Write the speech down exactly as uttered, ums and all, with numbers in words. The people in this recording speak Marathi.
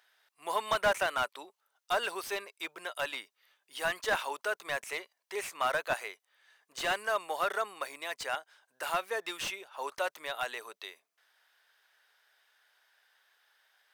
मुहम्मदाचा नातू अल हुसेन इब्न अली यांच्या हौतात्म्याचे ते स्मारक आहे, ज्यांना मोहर्रम महिन्याच्या दहाव्या दिवशी हौतात्म्य आले होते.